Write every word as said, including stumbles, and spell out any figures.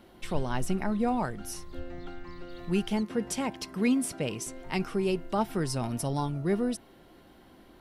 neutralizing our yards. We can protect green space and create buffer zones along rivers